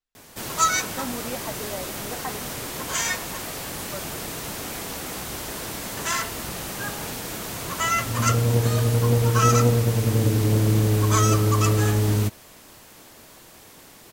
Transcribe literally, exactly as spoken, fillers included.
مريحة كده مريحة